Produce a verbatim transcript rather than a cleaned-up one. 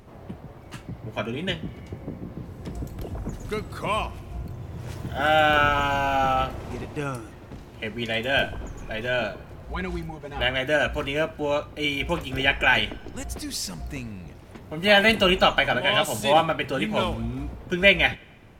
ผมขอดูนิดนึง Good call อ่า Get it done Heavy Rider Rider When are we moving out แรง Rider พวกนี้ก็พวกไอ้พวกยิงระยะไกล Let's do something ผมจะเล่นตัวนี้ต่อไปก่อนแล้วกันครับผมเพราะว่ามันเป็นตัวที่ผมเพิ่งเล่นไง